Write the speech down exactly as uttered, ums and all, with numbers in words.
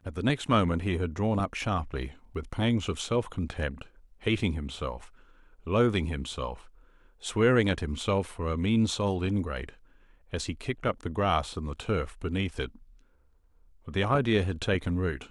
At the next moment he had drawn up sharply, with pangs of self-contempt, hating himself, loathing himself, swearing at himself for a mean-souled ingrate, as he kicked up the grass and the turf beneath it. But the idea had taken root,